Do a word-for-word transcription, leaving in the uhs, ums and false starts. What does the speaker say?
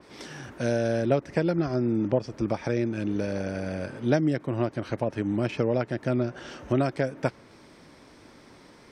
لو تكلمنا عن بورصة البحرين، لم يكن هناك انخفاض مباشر، ولكن كان هناك